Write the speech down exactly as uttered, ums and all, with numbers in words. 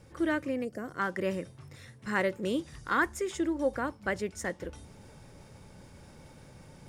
खुराक लेने का आग्रह। भारत में आज से शुरू होगा बजट सत्र।